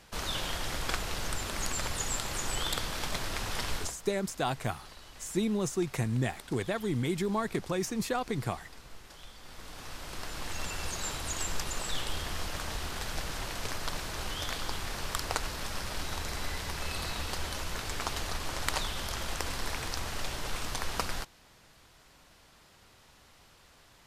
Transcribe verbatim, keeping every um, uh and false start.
Stamps dot com. Seamlessly connect with every major marketplace and shopping cart.